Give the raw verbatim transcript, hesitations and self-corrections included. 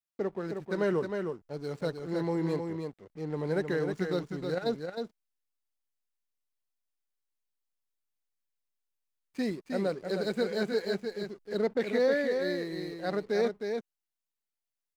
pero con el pero sistema de LOL, o sea, o sea con el movimiento. movimiento. Y en la manera, en la manera que, que usted las actividades. Sí, sí, ándale, ese, ese, ese, ese, ese, R P G, R T S,